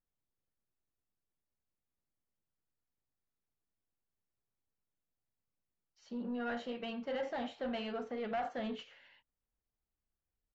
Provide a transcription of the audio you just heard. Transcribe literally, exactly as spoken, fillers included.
Sim, eu achei bem interessante também. Eu gostaria bastante.